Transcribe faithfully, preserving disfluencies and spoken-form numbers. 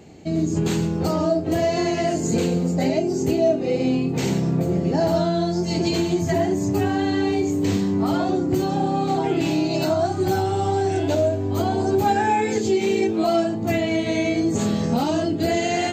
All blessings, thanksgiving belongs to Jesus Christ. All glory, all honor, all worship, all praise, all blessings.